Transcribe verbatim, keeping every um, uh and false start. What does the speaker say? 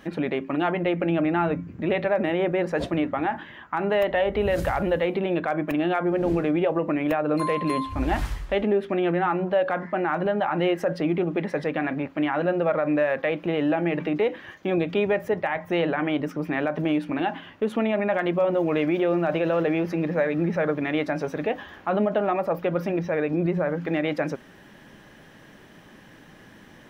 சொல்லி டைப் பண்ணுங்கள். அப்படின்னு டைப் பண்ணிங்க அப்படின்னா அது ரிலேட்டடாக நிறைய பேர் சர்ச் பண்ணியிருப்பாங்க. அந்த டைட்டில் இருக்க அந்த டைட்டில் நீங்கள் காப்பி பண்ணிங்க. காப்பி பண்ணிட்டு உங்களுடைய வீடியோ அப்லோட் பண்ணுவீங்களா, அதில் வந்து டைட்டில் யூஸ் பண்ணுங்கள். டைட்டில் யூஸ் பண்ணிங்க அப்படின்னா அந்த காப்பி பண்ண அதுலேருந்து அதே சர்ச் யூடியூப் போய்ட்டு சர்ச் ஐக்கான கிளிக் பண்ணி அதுலேருந்து வர அந்த டைட்டில் எல்லாமே எடுத்துக்கிட்டு நீங்கள் உங்கள் கீவேர்ட்ஸு டேக்ஸு எல்லாமே டிஸ்கிரிப்ஷன் எல்லாத்தையுமே யூஸ் பண்ணுங்கள். யூஸ் பண்ணிங்க அப்படின்னா கண்டிப்பாக வந்து உங்களுடைய வீடியோ வந்து அதிக லெவலில் வியூஸ் இன்க்ரீஸ் ஆக இன்க்ரீஸ் ஆகிறதுக்கு நிறைய சான்சஸ் இருக்குது. அது மட்டும் இல்லாமல் சப்ஸ்கிரைபர்ஸ் இன்க்ரீஸ் ஆகிறதுக்கு இன்க்ரீஸ் ஆகிறதுக்கு நிறைய சான்சஸ்